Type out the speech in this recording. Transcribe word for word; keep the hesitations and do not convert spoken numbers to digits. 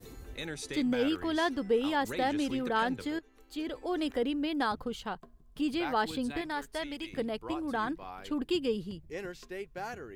Chennai Cola Dubai आस्तै मेरी उड़ान च चिर होने करी में नाखुश हा की जे वाशिंगटन आस्तै मेरी कनैक्टिंग उड़ान छुड़की गेई ही।